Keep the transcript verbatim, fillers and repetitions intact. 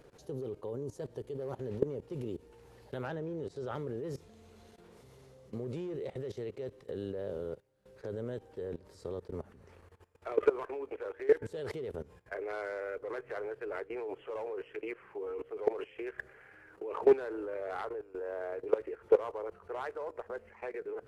مش تفضل القوانين ثابته كده واحنا الدنيا بتجري. احنا معانا مين؟ الاستاذ عمرو رزق مدير احدى شركات خدمات الاتصالات المحمول. استاذ محمود مساء الخير. مساء الخير يا فندم. انا بمسي على الناس اللي قاعدين والمستشار عمر الشريف والاستاذ عمر الشيخ واخونا اللي عامل دلوقتي اختراع برامج اختراع. عايز اوضح بس حاجه دلوقتي